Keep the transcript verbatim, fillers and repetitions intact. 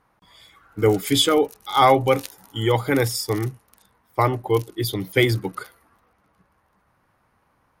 The official Albert Johannesson fan club is on Facebook.